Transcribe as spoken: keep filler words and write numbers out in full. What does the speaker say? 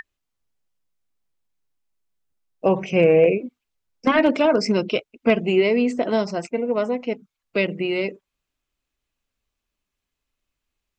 Ok. Claro, claro, sino que perdí de vista, no, ¿sabes qué es lo que pasa? Que perdí de,